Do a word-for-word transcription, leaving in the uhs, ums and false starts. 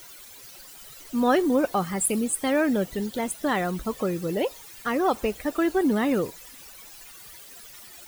মই মোৰ অহা ছেমিষ্টাৰৰ নতুন ক্লাছটো আৰম্ভ কৰিবলৈ আৰু অপেক্ষা কৰিব নোৱাৰোঁ!